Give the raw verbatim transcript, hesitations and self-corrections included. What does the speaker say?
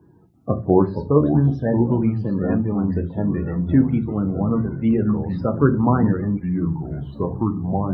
A force spokesman said police and ambulance attendants and two people in one of the vehicles suffered minor injuries.